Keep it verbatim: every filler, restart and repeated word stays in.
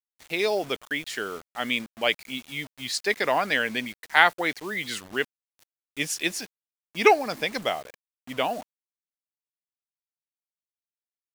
impale the creature. I mean, like you, you, you stick it on there, and then you halfway through you just rip. It's it's you don't want to think about it. You don't.